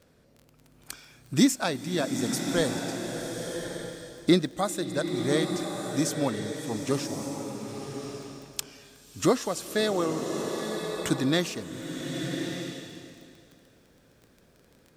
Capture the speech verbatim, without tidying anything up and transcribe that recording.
This idea is expressed in the passage that we read this morning from Joshua. Joshua's farewell to the nation